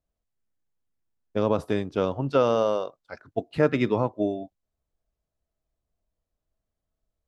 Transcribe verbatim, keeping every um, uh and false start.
내가 봤을 때 진짜 혼자 잘 극복해야 되기도 하고